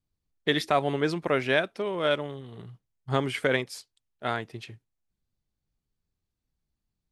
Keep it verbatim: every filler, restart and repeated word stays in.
Eles estavam no mesmo projeto ou eram ramos diferentes? Ah, entendi.